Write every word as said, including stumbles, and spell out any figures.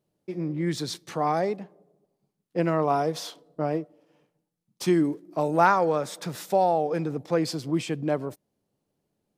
Satan uses pride in our lives, right, to allow us to fall into the places we should never fall.